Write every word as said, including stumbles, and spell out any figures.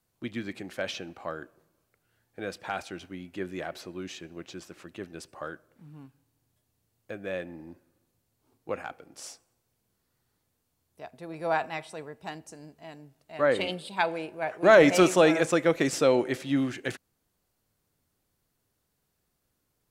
we do the confession part. And as pastors, we give the absolution, which is the forgiveness part. Mm-hmm. And then what happens? Yeah. Do we go out and actually repent and, and, and right. change how we, what we Right. So it's like, or... it's like, okay, so if you, if